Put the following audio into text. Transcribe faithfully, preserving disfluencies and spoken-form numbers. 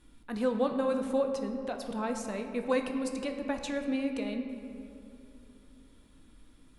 And he'll want no other fortune, that's what I say, if Wakem was to get the better of me again.